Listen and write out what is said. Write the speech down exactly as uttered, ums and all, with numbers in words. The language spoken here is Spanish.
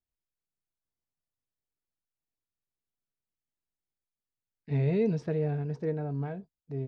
Eh, no estaría, no estaría nada mal.